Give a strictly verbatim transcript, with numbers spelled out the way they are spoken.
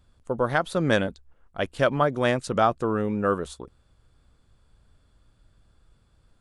For perhaps a minute, I kept my glance about the room nervously.